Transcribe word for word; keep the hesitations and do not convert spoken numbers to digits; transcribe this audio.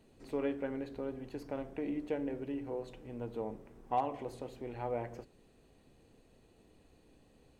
Storage, primary storage, which is connected to each and every host in the zone. All clusters will have access.